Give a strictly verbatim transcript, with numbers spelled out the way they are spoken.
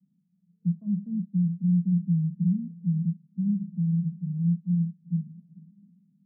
The functions were printed in green on the front side of the modified key.